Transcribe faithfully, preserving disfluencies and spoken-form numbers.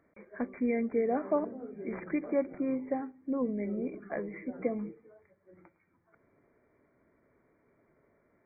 hakiyongeraho ijwi rye ryiza n'ubumenyi abifitemo